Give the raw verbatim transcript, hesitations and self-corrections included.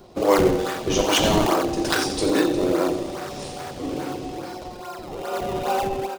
Georgien a été très étonné de